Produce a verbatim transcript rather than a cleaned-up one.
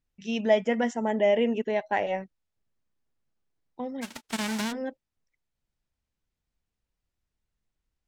lagi belajar bahasa Mandarin gitu ya Kak ya. Oh my God, banget.